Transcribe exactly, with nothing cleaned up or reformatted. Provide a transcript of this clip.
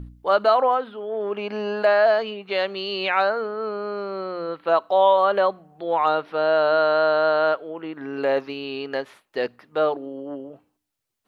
وبرزوا لله جميعا فقال الضعفاء للذين استكبروا